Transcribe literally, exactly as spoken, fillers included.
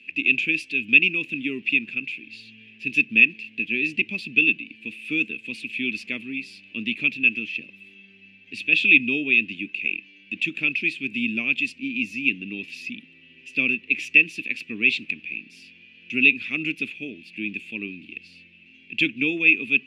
the interest of many Northern European countries, since it meant that there is the possibility for further fossil fuel discoveries on the continental shelf. Especially Norway and the U K, the two countries with the largest E E Z in the North Sea, started extensive exploration campaigns, drilling hundreds of holes during the following years. It took Norway over